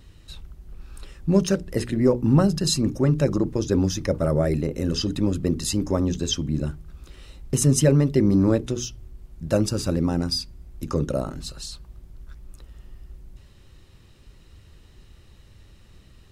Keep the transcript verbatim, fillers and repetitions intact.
Mozart escribió más de cincuenta grupos de música para baile en los últimos veinticinco años de su vida, esencialmente minuetos, danzas alemanas y contradanzas.